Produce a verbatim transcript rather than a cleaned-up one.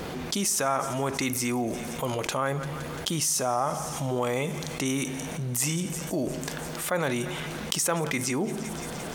Kisa moi te di ou? One more time. Kisa moi te di ou? Finally, kisa moi te di ou?